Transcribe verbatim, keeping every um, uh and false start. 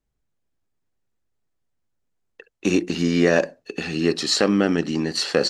هي هي تسمى مدينة فاس.